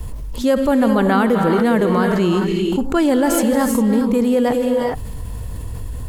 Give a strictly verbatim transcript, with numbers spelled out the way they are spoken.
எப்ப நம்ம நாடு வெளிநாடு மாதிரி குப்பையெல்லாம் சீராக்கும்னே தெரியல.